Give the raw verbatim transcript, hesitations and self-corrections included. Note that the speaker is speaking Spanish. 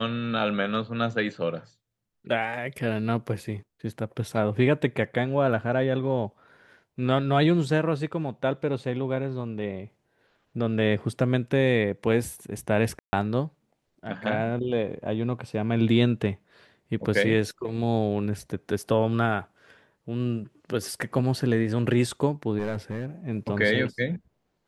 Son al menos unas seis horas. Ay, cara, no, pues sí, sí está pesado. Fíjate que acá en Guadalajara hay algo, no, no hay un cerro así como tal, pero sí hay lugares donde, donde justamente puedes estar escalando. Ajá, Acá le- hay uno que se llama El Diente, y pues sí ok. es como un, este, es toda una, un, pues es que cómo se le dice, un risco pudiera ser. Ok, Entonces, ok.